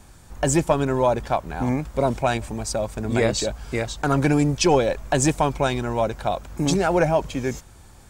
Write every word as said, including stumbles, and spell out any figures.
as if I'm in a Ryder Cup now, mm. but I'm playing for myself in a major. Yes, yes. And I'm going to enjoy it as if I'm playing in a Ryder Cup. Mm. Do you think that would have helped you to